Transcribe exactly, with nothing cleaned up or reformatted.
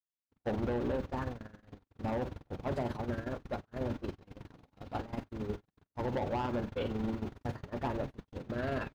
ผมโดนเลิกจ้างงานแล้วผมเข้าใจเขานะแบบให้มันปิดอะไรเงี้ยครับแล้วตอนแรกคือเขาก็บอกว่ามันเป็นสถานการณ์แบบฉุกเฉินมาก